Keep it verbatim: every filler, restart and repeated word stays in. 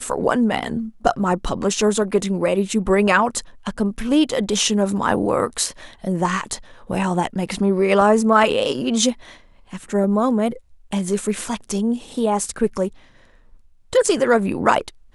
for one man, but my publishers are getting ready to bring out a complete edition of my works, and that, well, that makes me realize my age. After a moment, as if reflecting, he asked quickly, "Does either of you write